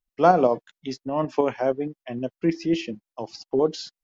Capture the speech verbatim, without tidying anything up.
Blalock is known for having an appreciation of sports.